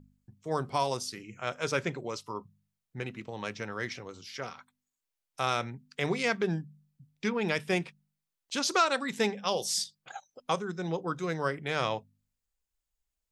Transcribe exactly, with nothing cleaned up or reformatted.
foreign policy, uh, as I think it was for many people in my generation, it was a shock. Um, and we have been doing, I think, just about everything else other than what we're doing right now